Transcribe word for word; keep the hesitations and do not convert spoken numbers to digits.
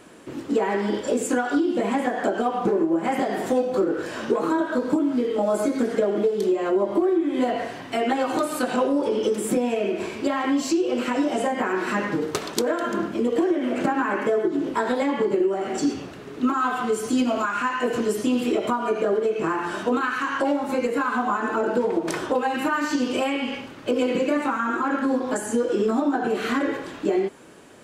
يعني إسرائيل بهذا التجبر وهذا الفجر وخرق كل المواثيق الدولية وكل ما يخص حقوق الإنسان، يعني شيء الحقيقة زاد عن حده. ورغم أن كل المجتمع الدولي أغلبه دلوقتي مع فلسطين ومع حق فلسطين في إقامة دولتها ومع حقهم في دفاعهم عن أرضهم، وما ينفعش يتقال إن اللي بيدافع عن أرضه أصل إن هم بيحاربوا يعني